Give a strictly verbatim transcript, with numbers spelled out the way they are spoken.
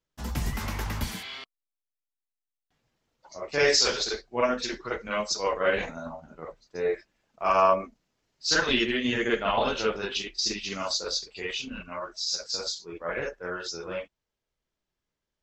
Okay, so just a, one or two quick notes about writing, and then I'll hand it over to Dave. Um, certainly, you do need a good knowledge of the G C D G M L specification in order to successfully write it. There is the link